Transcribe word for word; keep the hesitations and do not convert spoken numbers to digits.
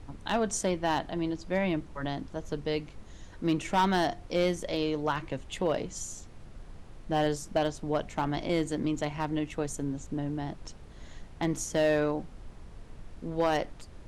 I would say that, I mean, it's very important. That's a big, I mean, trauma is a lack of choice. That is that is what trauma is. It means I have no choice in this moment. And so what